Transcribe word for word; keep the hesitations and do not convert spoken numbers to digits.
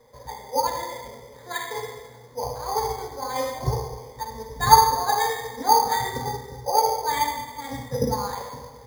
Water is precious for our survival, and without water, no animal or plant can survive.